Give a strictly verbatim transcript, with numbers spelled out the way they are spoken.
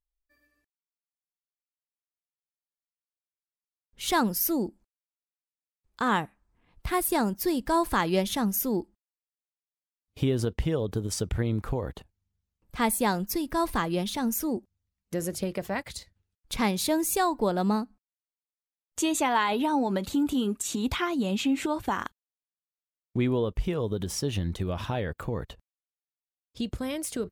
上诉。二，他向最高法院上诉。He has appealed to the Supreme Court. 他向最高法院上诉。Does it take effect? 产生效果了吗？接下来让我们听听其他延伸说法。We will appeal the decision to a higher court. He plans to